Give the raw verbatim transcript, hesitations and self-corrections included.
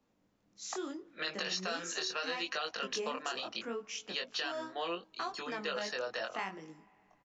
Mentrestant es va dedicar al transport marítim, viatjant molt i lluny de la seva terra.